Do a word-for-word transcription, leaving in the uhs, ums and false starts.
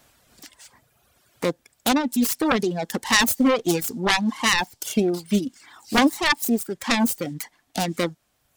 The energy stored in a capacitor is one half Q V. One half is the constant, and the